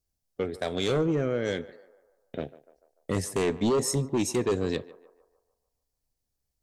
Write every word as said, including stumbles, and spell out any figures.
Porque está muy obvio, weón. Este, diez, cinco y siete, socio.